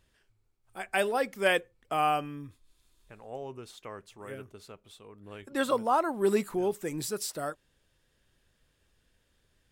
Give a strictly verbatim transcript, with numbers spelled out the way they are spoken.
I, I like that. Um, and all of this starts right yeah. at this episode. Like, there's a lot of really cool yeah. things that start.